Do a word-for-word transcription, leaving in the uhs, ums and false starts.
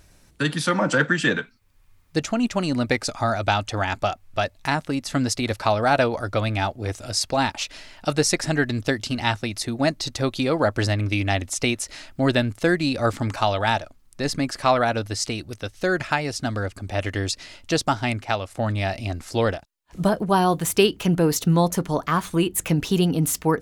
Thank you so much. I appreciate it. The twenty twenty Olympics are about to wrap up, but athletes from the state of Colorado are going out with a splash. Of the six hundred thirteen athletes who went to Tokyo representing the United States, more than thirty are from Colorado. This makes Colorado the state with the third highest number of competitors, just behind California and Florida. But while the state can boast multiple athletes competing in sports